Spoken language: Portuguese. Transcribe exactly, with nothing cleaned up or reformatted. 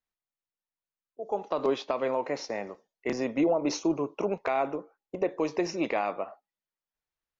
O computador estava enlouquecendo, exibia um absurdo truncado e depois desligava.